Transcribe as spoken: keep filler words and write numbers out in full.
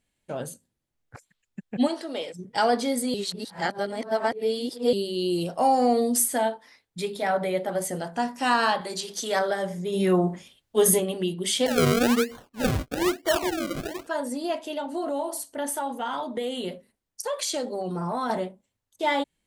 Maravilhosa. Muito mesmo. Ela dizia que ela não estava de onça, de que a aldeia estava sendo atacada, de que ela viu os inimigos chegando. Então, fazia aquele alvoroço para salvar a aldeia. Só que chegou uma hora que aí